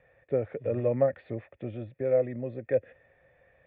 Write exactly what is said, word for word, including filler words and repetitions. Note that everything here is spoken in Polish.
tych Lomaxów, którzy zbierali muzykę